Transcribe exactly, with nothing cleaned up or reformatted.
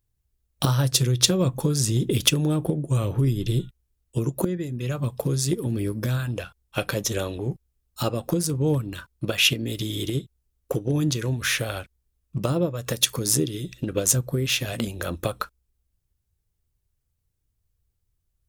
Aha kiro ky'abakozi eky'omwaka ogwahwire orikwebembera abakozi omu Uganda akagira ngu abakozi boona bashemereire kubongyera omushaara baaba batakikozire nibaza kwesharinga mpaka.